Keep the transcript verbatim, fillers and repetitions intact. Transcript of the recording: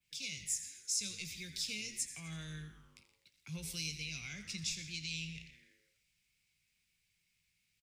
kids. So if your kids are, hopefully they are, contributing